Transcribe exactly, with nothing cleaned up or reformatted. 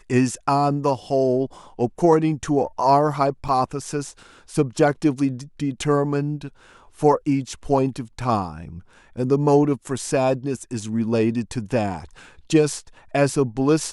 is on the whole, according to our hypothesis, subjectively d- determined for each point of time, and the motive for sadness is related to that, just as a bliss